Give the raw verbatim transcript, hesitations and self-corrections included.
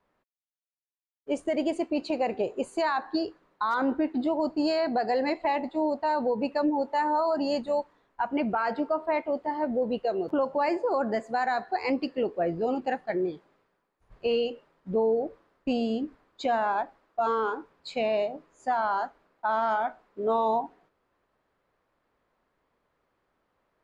इस तरीके से पीछे करके, इससे आपकी आर्मपिट जो होती है, बगल में फैट जो होता है वो भी कम होता है, और ये जो अपने बाजू का फैट होता है वो भी कम होता है। क्लॉकवाइज और दस बार आपको एंटी क्लॉकवाइज दोनों तरफ करने हैं। एक, दो, तीन, चार, पाँच, छः, सात, आठ, नौ,